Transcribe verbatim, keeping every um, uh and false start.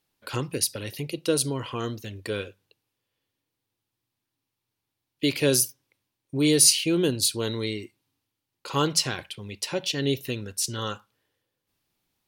compass, but I think it does more harm than good. Because we as humans, when we contact, when we touch anything that's not